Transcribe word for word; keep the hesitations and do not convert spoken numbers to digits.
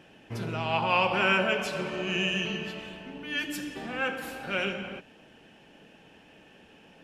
Labet mich mit Äpfeln